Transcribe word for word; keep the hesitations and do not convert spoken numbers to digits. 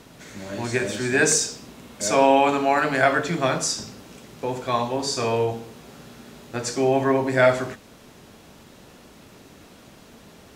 Nice, we'll get nice. through this. Yeah. So in the morning we have our two hunts, both combos. So let's go over what we have for